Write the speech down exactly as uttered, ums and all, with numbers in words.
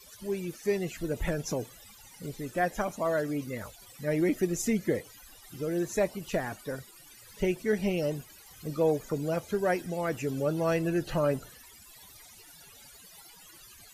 before you finish with a pencil. You see, that's how far I read now. Now you ready for the secret? You go to the second chapter, take your hand and go from left to right margin, one line at a time.